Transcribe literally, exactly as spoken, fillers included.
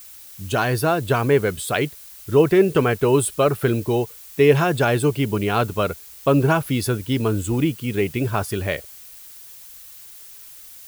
जायज़ा जामे website rotten tomatoes पर फ़िल्म को तेरह जायज़ों की बुनियाद पर पंद्रह फ़ीसद की मंजूरी की रेटिंग हासिल है।